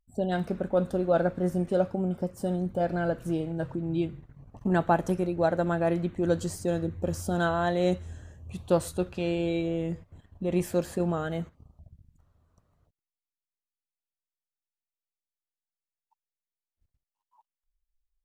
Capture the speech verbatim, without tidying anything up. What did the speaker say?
anche per quanto riguarda per esempio la comunicazione interna all'azienda, quindi una parte che riguarda magari di più la gestione del personale piuttosto che le risorse umane.